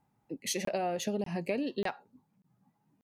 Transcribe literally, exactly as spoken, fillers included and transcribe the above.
شغلها قل، لا